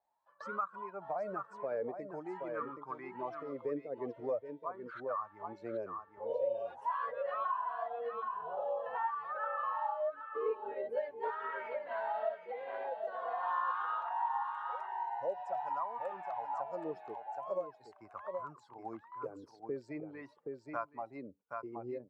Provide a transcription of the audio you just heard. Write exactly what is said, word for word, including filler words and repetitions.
Sie machen Ihre Weihnachtsfeier mit den Kolleginnen und Kollegen aus der Eventagentur beim Stadion singen. Hauptsache laut und Hauptsache lustig. Aber es geht doch ganz ruhig, ganz besinnlich. Hört mal hin, hört mal hin.